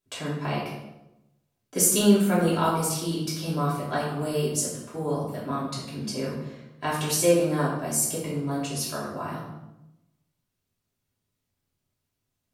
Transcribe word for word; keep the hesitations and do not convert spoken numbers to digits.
Turnpike. The steam from the August heat came off it like waves at the pool that Mom took him to, after saving up by skipping lunches for a while.